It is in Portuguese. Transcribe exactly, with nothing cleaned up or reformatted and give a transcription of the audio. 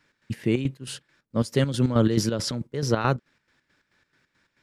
feitos. Nós temos uma legislação pesada